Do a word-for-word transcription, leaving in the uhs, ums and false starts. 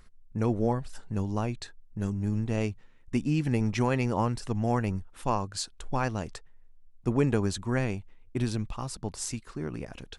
No warmth, no light, no noonday, the evening joining on to the morning, fogs, twilight. The window is gray. It is impossible to see clearly at it.